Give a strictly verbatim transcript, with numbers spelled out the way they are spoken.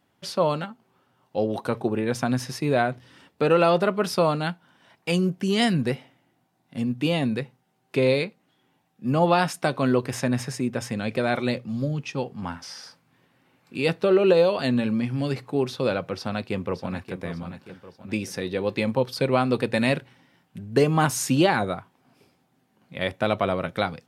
persona o busca cubrir esa necesidad, pero la otra persona entiende, entiende que no basta con lo que se necesita, sino hay que darle mucho más. Y esto lo leo en el mismo discurso de la persona quien propone este tema. Dice, llevo tiempo observando que tener demasiada, y ahí está la palabra clave,